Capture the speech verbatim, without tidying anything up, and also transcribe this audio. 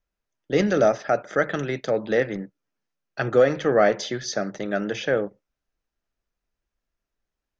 Lindelof had frequently told Levin, "I'm going to write you something on the show".